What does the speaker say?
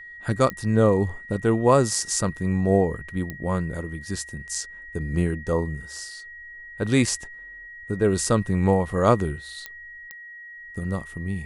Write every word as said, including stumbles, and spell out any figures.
I got to know that there was something more to be won out of existence than mere dullness. At least, that there was something more for others, though not for me.